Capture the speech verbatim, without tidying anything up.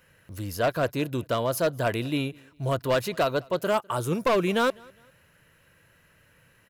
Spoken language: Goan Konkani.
व्हिजाखातीर दूतावासांत धाडिल्लीं म्हत्वाचीं कागदपत्रां आजून पावलीं नात?